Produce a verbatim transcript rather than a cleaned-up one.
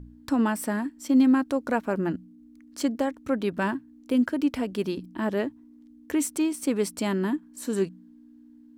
थमासआ चिनेमाट'ग्राफारमोन, सिद्धार्थ प्रदीपआ देंखो दिथागिरि आरो क्रिस्टि सेबेस्टियानआ सुजुगिरि।